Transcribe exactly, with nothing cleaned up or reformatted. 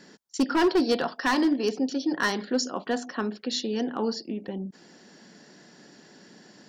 Sie konnte jedoch keinen wesentlichen Einfluss auf das Kampfgeschehen ausüben.